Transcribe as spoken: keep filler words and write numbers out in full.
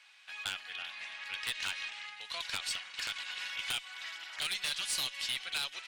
ตามเวลาในประเทศไทยหัวข้อข่าวสำคัญนี้ครับเกาหลีเหนือทดสอบขีปนาวุธ